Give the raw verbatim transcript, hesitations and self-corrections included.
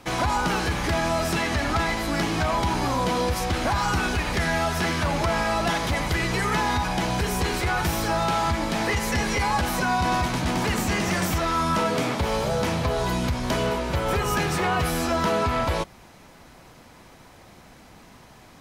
All of the girls living life with no rules. All of the girls in the world I can't figure out. This is your song, this is your song, this is your song, this is your song.